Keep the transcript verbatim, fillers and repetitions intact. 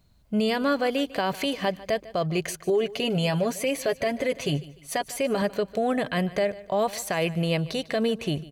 नियमावली काफी हद तक पब्लिक स्कूल के नियमों से स्वतंत्र थी, सबसे महत्वपूर्ण अंतर ऑफ साइड नियम की कमी थी।